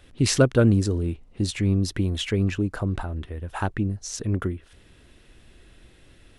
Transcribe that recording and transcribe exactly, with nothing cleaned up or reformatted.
He slept uneasily, his dreams being strangely compounded of happiness and grief.